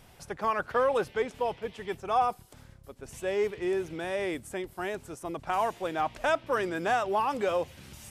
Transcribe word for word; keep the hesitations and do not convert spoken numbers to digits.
To Connor Curlis, baseball pitcher gets it off, but the save is made. Saint Francis on the power play now, peppering the net. Longo